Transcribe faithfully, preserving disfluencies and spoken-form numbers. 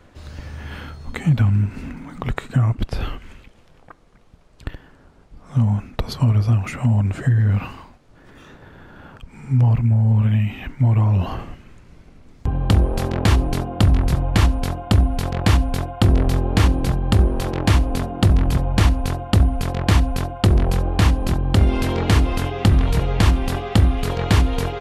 Okay, dann Glück gehabt. So, das war es auch schon für Marmori Moral.